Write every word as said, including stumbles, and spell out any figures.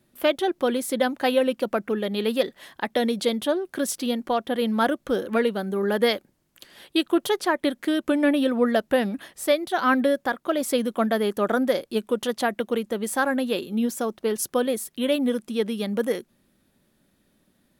Federal போலீசிடம் கையளிக்கப்பட்டுள்ள நிலையில் attorney general Christian பாட்டரின் மறுப்பு வெளிவந்துள்ளது. இக்குற்றச்சாட்டிற்கு பின்னணியில் உள்ள பெண் சென்ற ஆண்டு தற்கொலை செய்து கொண்டதை தொடர்ந்து இக்குற்றச்சாட்டு குறித்த விசாரணையை நியூ சவுத் வேல்ஸ் போலீஸ் இடைநிறுத்தியது என்பது